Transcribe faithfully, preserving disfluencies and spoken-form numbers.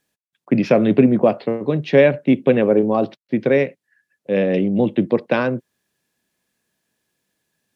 Quindi saranno i primi quattro concerti, poi ne avremo altri tre eh, molto importanti.